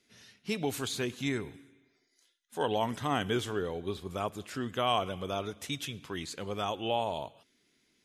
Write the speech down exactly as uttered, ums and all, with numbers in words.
he will forsake you. For a long time Israel was without the true God and without a teaching priest and without law.